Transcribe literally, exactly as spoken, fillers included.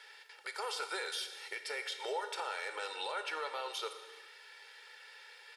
Because of this, it takes more time and larger amounts of